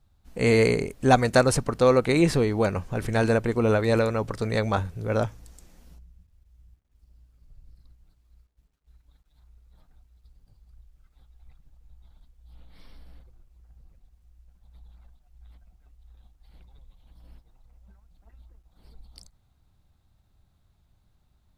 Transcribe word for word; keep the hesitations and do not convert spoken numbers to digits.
eh, lamentándose por todo lo que hizo y bueno, al final de la película la vida le da una oportunidad más, ¿verdad?